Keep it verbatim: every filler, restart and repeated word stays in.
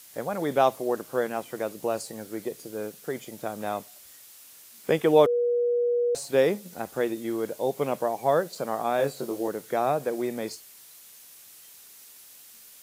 And why don't we bow for a word of prayer and ask for God's blessing as we get to the preaching time now. Thank you, Lord, for today. I pray that you would open up our hearts and our eyes to the Word of God, that we may